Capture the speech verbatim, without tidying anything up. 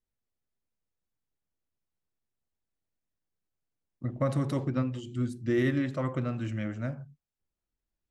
Enquanto eu estou cuidando dos, dos dele, ele estava cuidando dos meus, né?